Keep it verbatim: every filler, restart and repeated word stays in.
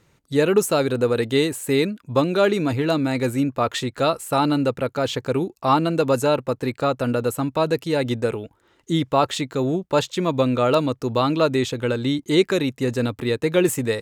ಎರಡು ಸಾವಿರದವರೆಗೆ, ಸೇನ್, ಬಂಗಾಳಿ ಮಹಿಳಾ ಮ್ಯಾಗಜೀನ್ ಪಾಕ್ಷಿಕ ಸಾನಂದ ಪ್ರಕಾಶಕರು ಆನಂದ ಬಜಾರ್ ಪತ್ರಿಕಾ ತಂಡದ ಸಂಪಾದಕಿಯಾಗಿದ್ದರು, ಈ ಪಾಕ್ಷಿಕವು ಪಶ್ಚಿಮ ಬಂಗಾಳ ಮತ್ತು ಬಾಂಗ್ಲಾದೇಶಗಳಲ್ಲಿ ಏಕರೀತಿಯ ಜನಪ್ರಿಯತೆ ಗಳಿಸಿದೆ.